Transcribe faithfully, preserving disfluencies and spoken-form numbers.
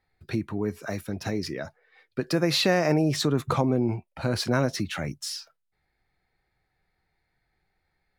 people with aphantasia, but do they share any sort of common personality traits?